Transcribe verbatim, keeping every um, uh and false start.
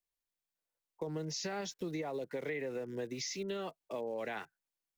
Començà a estudiar la carrera de medicina a Orà.